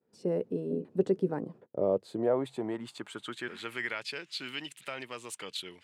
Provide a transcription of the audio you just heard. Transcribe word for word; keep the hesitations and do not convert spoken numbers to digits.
i wyczekiwania. A czy miałyście, mieliście przeczucie, że wygracie, czy wynik totalnie was zaskoczył?